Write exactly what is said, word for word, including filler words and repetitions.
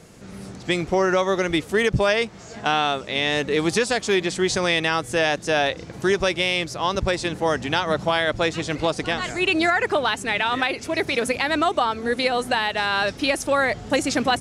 It's being ported over, going to be free to play, uh, and it was just actually just recently announced that uh, free to play games on the PlayStation four do not require a PlayStation Plus account. I was reading your article last night on my Twitter feed. It was like M M O Bomb reveals that uh, P S four PlayStation Plus